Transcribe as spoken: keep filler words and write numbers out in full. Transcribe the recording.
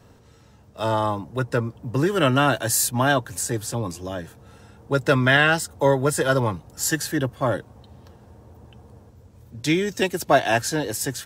Um, with the, believe it or not, a smile can save someone's life. With the mask, or what's the other one? Six feet apart. Do you think it's by accident it's six